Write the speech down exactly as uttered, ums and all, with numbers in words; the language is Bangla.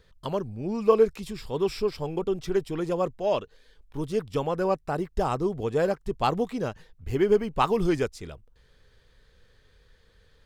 আমার মূল দলের কিছু সদস্য সংগঠন ছেড়ে চলে যাওয়ার পর প্রোজেক্ট জমা দেওয়ার তারিখটা আদৌ বজায় রাখতে পারব কিনা ভেবে ভেবেই পাগল হয়ে যাচ্ছিলাম।